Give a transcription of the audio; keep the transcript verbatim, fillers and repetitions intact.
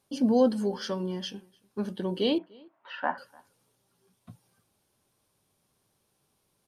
Ich było dwóch żołnierzy, w drugiej trzech.